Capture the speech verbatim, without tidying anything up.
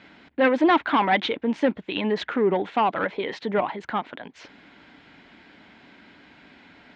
There was enough comradeship and sympathy in this crude old father of his to draw his confidence.